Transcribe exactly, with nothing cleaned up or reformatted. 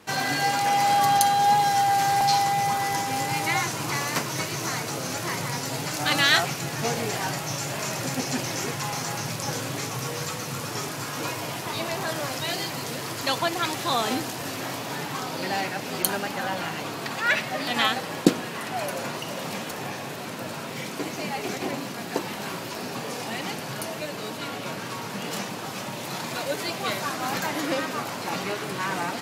อันนะเดี๋ยวคนทำเขินไม่ได้ครับยิ้มแล้วมันจะละลายอันนะ